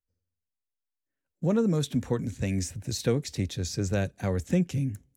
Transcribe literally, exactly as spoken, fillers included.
One of the most important things that the Stoics teach us is that our thinking,